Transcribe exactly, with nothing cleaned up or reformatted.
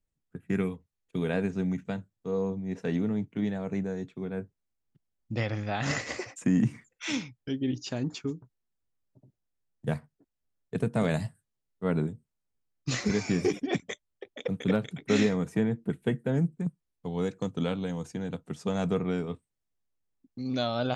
Prefiero chocolate, soy muy fan. Todo mi desayuno incluye una barrita de chocolate. ¿De verdad? Sí, ¿No querés chancho? ya. Esta está buena. Acuérdate. ¿Qué prefieres? ¿Controlar tus propias emociones perfectamente o poder controlar las emociones de las personas a tu alrededor? No, la